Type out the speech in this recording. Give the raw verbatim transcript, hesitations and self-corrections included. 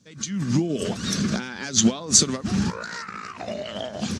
They do roar uh, as well, sort of a